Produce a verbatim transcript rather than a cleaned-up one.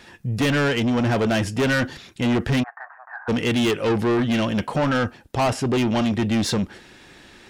dinner and you want to have a nice dinner and you're paying attention to some idiot over, you know, in a corner, possibly wanting to do some